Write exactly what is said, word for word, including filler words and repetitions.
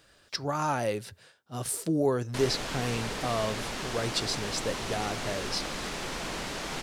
drive uh, for this kind of righteousness that God has